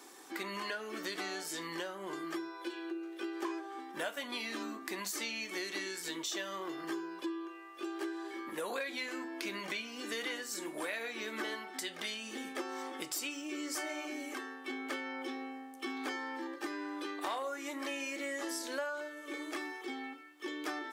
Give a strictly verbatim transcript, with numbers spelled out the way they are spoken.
can know that isn't known. Nothing you can see that isn't shown. Nowhere you can be that isn't where you're meant to be. It's easy. All you need is love.